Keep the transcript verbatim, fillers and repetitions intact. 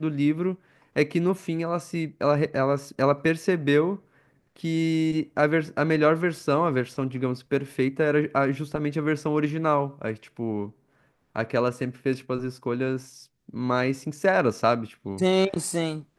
do livro é que no fim ela se ela, re- ela, se- ela percebeu que a, vers- a melhor versão, a versão, digamos, perfeita, era a- justamente a versão original. Aí, tipo, aquela sempre fez, tipo, as escolhas mais sinceras, sabe? Tipo, Sim, sim.